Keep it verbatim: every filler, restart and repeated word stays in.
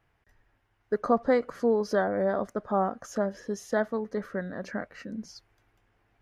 The Coppic Falls area of the park services several different attractions.